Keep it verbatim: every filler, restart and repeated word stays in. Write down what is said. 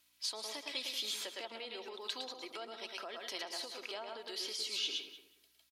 Son sacrifice permet le retour des bonnes récoltes et la sauvegarde de ses sujets.